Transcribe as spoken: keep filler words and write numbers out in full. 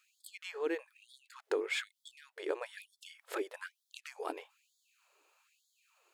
ꯑꯩꯒꯤꯗꯤ ꯍꯣꯔꯦꯟ ꯇꯧꯔꯁꯨ ꯏꯅꯥꯎꯄꯤ ꯑꯃ ꯌꯥꯎꯔꯗꯤ ꯐꯩꯗꯅ ꯑꯗꯨꯒꯤ ꯋꯥꯅꯤ